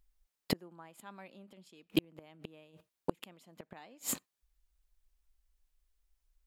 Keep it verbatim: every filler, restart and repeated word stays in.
to do my summer internship during the M B A with Cambridge Enterprise.